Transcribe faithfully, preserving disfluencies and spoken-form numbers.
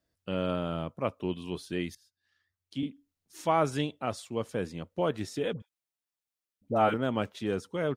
uh, para todos vocês que fazem a sua fezinha. Pode ser, claro, né, Matias? Qual é o